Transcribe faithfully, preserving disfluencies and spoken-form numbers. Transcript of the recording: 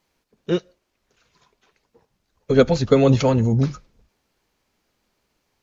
Hmm. Au Japon, c'est complètement différent niveau bouffe.